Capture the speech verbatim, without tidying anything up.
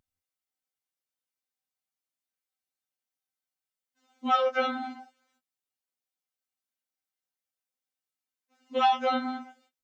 Welcome. Welcome.